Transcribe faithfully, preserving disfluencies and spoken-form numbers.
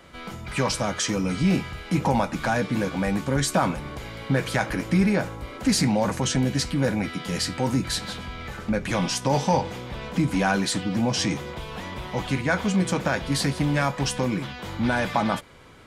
Ποιος θα αξιολογεί? Οι κομματικά επιλεγμένοι προϊστάμενοι. Με ποια κριτήρια? Τη συμμόρφωση με τις κυβερνητικές υποδείξεις. Με ποιον στόχο? Τη διάλυση του δημοσίου. Ο Κυριάκος Μητσοτάκης έχει μια αποστολή: να επαναφέρει